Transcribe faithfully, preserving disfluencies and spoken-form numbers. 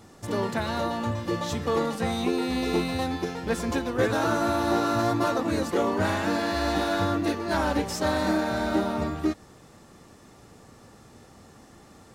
Old town, she pulls in. Listen to the rhythm while the wheels go round. Hypnotic sound.